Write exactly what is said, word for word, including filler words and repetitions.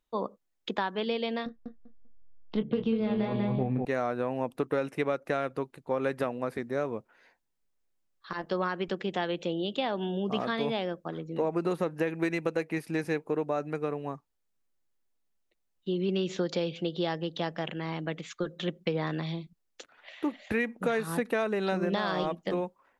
तो किताबें ले लेना। ट्रिप पे क्यों जाना है? घूम के आ जाऊं, अब तो ट्वेल्थ के बाद क्या, तो कॉलेज जाऊंगा सीधे अब। हाँ तो वहां भी तो किताबें चाहिए, क्या मुंह हाँ दिखाने तो जाएगा कॉलेज तो में? अभी तो सब्जेक्ट भी नहीं पता किस लिए सेव करो, बाद में करूंगा। ये भी नहीं सोचा इसने कि आगे क्या करना है, बट इसको ट्रिप पे जाना है। तो ट्रिप का हाँ। इससे क्या लेना तू देना, ना आप एकदम। तो